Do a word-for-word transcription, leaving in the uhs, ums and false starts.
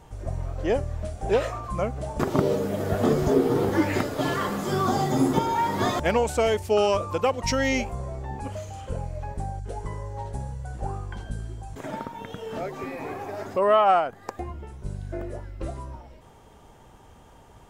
Yeah? Yeah? No? And also for the DoubleTree. Okay. Alright.